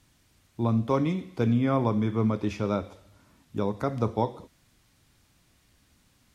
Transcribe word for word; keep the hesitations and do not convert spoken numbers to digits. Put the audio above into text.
L'Antoni tenia la meva mateixa edat, i al cap de poc